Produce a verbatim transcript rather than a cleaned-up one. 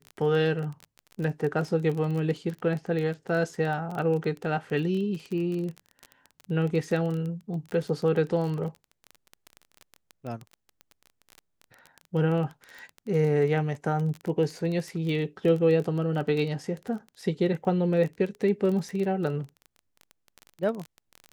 poder, en este caso que podemos elegir con esta libertad, sea algo que te haga feliz y no que sea un, un peso sobre tu hombro. Claro. Bueno, eh, ya me está dando un poco de sueño, así que creo que voy a tomar una pequeña siesta. Si quieres, cuando me despierte y podemos seguir hablando. Ya, pues.